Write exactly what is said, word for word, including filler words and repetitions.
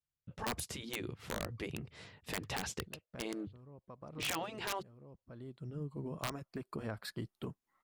props to you for being fantastic in showing how Euroopa Liidu Nõukogu ametlikku heakskiitu.